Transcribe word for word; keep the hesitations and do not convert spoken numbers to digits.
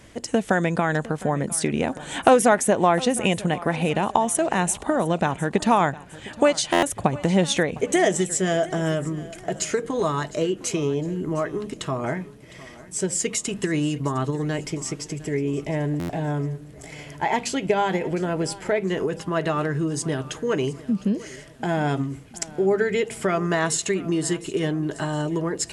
to the Furman Garner Performance Studio. Ozarks at Large's Antoinette Grajeda also asked Pearl about her guitar, which has quite the history. It does. It's a, um, a triple aught eighteen Martin guitar. It's a sixty-three model, nineteen sixty-three, and um, I actually got it when I was pregnant with my daughter, who is now twenty. Mm-hmm. um, ordered it from Mass Street Music in uh, Lawrence,